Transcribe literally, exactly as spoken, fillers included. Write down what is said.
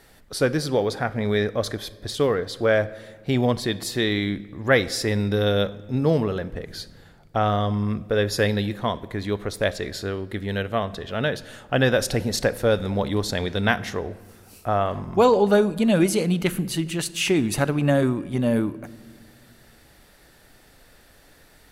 So this is what was happening with Oscar Pistorius, where he wanted to race in the normal Olympics, um, but they were saying, no, you can't because your prosthetics will give you an advantage. I know it's, I know that's taking a step further than what you're saying with the natural. Um, well, although, you know, is it any different to just shoes? How do we know, you know...